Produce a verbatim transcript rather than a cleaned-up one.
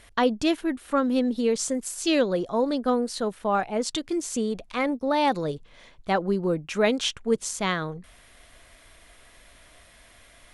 I differed from him here sincerely, only going so far as to concede, and gladly, that we were drenched with sound.